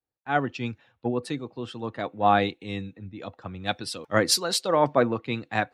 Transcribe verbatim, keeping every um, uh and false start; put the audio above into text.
averaging, but we'll take a closer look at why in, in the upcoming episode. All right, so let's start off by looking at